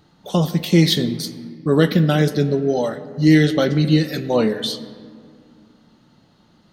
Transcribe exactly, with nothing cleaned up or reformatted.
Qualifications were recognized in the war years by media and lawyers.